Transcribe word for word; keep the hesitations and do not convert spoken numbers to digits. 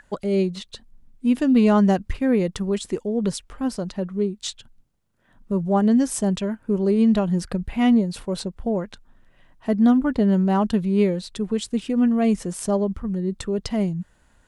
aged, even beyond that period to which the oldest present had reached. The one in the center, who leaned on his companions for support, had numbered an amount of years to which the human race is seldom permitted to attain.